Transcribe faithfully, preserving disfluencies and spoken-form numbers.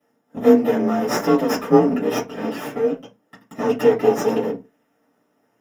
Wenn der Meister das Quotengespräch führt, hält der Geselle.